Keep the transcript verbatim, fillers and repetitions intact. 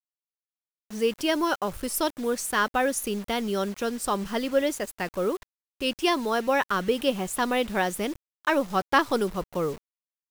যেতিয়া মই অফিচত মোৰ চাপ আৰু চিন্তা নিয়ন্ত্ৰণ চম্ভালিবলৈ চেষ্টা কৰোঁ তেতিয়া মই বৰ আৱেগে হেঁচা মাৰি ধৰা যেন আৰু হতাশ অনুভৱ কৰোঁ।